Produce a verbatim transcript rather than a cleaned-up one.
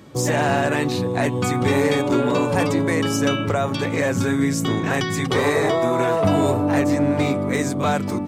Вся раньше о тебе думал, а теперь все правда, я зависну на тебе, дураку. Один миг, весь бар тут